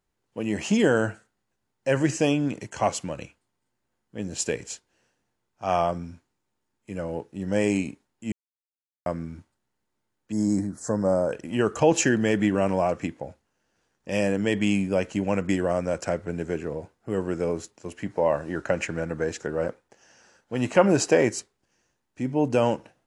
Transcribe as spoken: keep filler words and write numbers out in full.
When you're here, everything, it costs money in the States. Um, you know, you may you, um, be from a, your culture may be around a lot of people. And it may be like you want to be around that type of individual, whoever those those people are, your countrymen are basically, right? When you come to the States, people don't